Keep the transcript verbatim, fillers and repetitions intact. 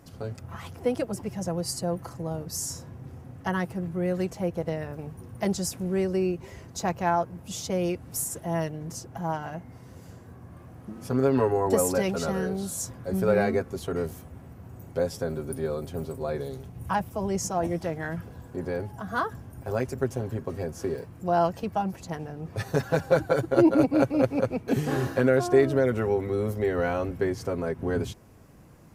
Play. I think it was because I was so close and I could really take it in and just really check out shapes and uh, some of them are more well lit than others. I feel mm-hmm. like I get the sort of best end of the deal in terms of lighting. I fully saw your dinger. You did? Uh-huh. I like to pretend people can't see it. Well, keep on pretending. And our stage manager will move me around based on like where the sh